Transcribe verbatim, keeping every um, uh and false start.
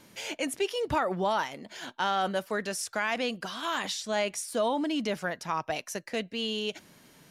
In speaking part one, um, if we're describing, gosh, like so many different topics, it could be